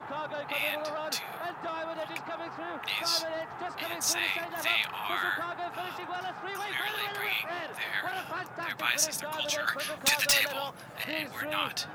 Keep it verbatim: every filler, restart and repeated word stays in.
Cargo coming all around, and Diamond Edge is coming through. Diamond Edge just coming through to change that up. Crystal Cargo finishing well, a three-way clearly bringing their, their biosystems culture to the table, and we're not.